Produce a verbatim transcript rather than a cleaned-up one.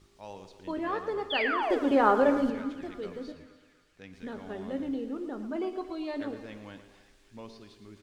పురాతన కైలాస గుడి ఆవరణ ఎంత పెద్దదో నా కళ్ళను నేను నమ్మలేకపోయాను.